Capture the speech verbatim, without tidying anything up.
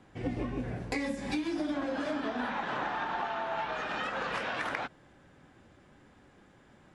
It's easy to remember.